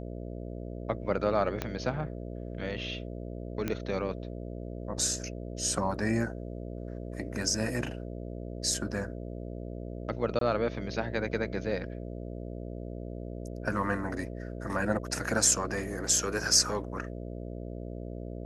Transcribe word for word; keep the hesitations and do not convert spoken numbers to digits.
اكبر دولة عربية في المساحة. ماشي، قول لي اختيارات. مصر، السعودية، الجزائر، السودان. اكبر دولة عربية في المساحة كده كده الجزائر. حلوة منك دي، مع ان انا كنت فاكرها السعودية، يعني السعودية تحسها اكبر.